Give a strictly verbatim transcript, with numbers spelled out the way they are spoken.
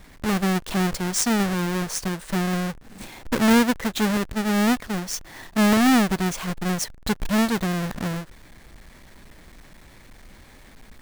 loving the Countess and the royal old family, but neither could you help loving Nicholas, and knowing that his happiness depended on that love.